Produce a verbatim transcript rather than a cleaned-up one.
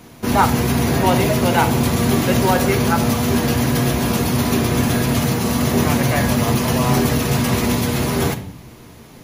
ดับตัวนี้เป็นตัวดับเป็นตัวเช็คครับมาใกล้ๆของเราเพราะว่า